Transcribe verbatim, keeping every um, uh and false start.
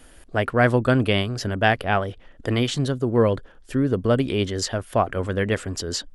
Like rival gun gangs in a back alley, the nations of the world through the bloody ages have fought over their differences.